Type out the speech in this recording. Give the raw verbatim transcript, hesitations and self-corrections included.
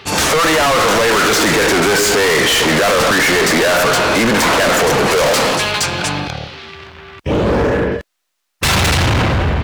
thirty hours of labor just to get to this stage. You've got to appreciate the effort, even if you can't afford the bill.